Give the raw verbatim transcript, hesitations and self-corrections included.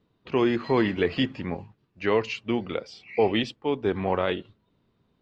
Otro hijo ilegítimo, George Douglas, obispo de Moray.